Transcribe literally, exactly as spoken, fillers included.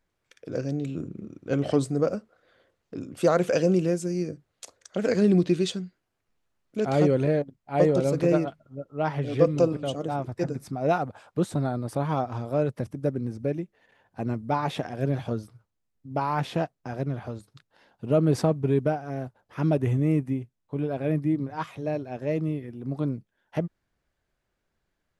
الاغاني ال- الحزن بقى، ال- في عارف اغاني اللي هي زي، عارف الاغاني الموتيفيشن، لا ايوه اللي تحرك، هي ايوه بطل لو انت دا- سجاير، رايح الجيم بطل وكده مش عارف وبتاع ايه فتحب كده. تسمع. لا بص انا انا صراحه هغير الترتيب ده بالنسبه لي. انا بعشق اغاني الحزن، بعشق اغاني الحزن. رامي صبري بقى، محمد هنيدي، كل الاغاني دي من احلى الاغاني اللي ممكن احب